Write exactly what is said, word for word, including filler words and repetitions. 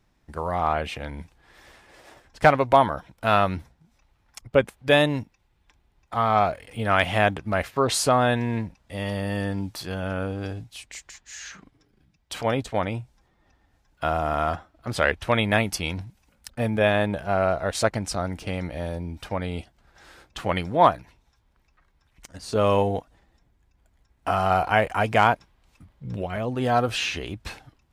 garage, and it's kind of a bummer. Um, but then, uh, you know, I had my first son in uh, twenty twenty. Uh, I'm sorry, twenty nineteen. And then uh, our second son came in twenty twenty-one. So uh, I, I got wildly out of shape